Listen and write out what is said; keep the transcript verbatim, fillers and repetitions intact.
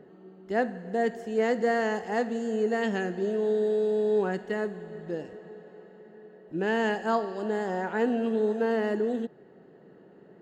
تبت يدا أبي لهب وتب ما أغنى عنه ماله